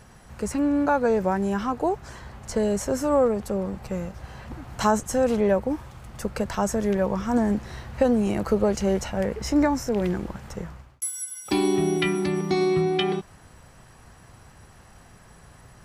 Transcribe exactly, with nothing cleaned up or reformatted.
이렇게 생각을 많이 하고 제 스스로를 좀 이렇게 다스리려고 좋게 다스리려고 하는 편이에요. 그걸 제일 잘 신경 쓰고 있는 것 같아요.